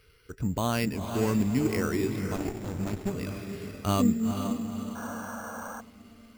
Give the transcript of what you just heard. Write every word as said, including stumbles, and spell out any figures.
or combine and form new areas of mycelium. Um,